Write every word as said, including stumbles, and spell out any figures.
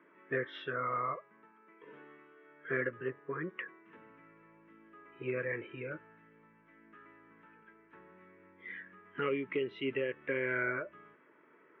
let's uh, add a breakpoint here and here. Now you can see that uh,